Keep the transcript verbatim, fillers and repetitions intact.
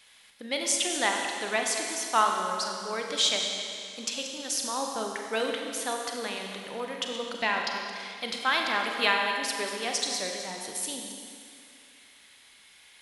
The minister left the rest of his followers on board the ship, and taking a small boat, rowed himself to land in order to look about him and to find out if the island was really as deserted as it seemed.